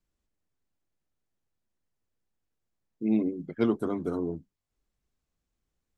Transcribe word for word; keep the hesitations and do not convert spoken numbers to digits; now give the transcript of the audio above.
امم ده حلو الكلام ده قوي.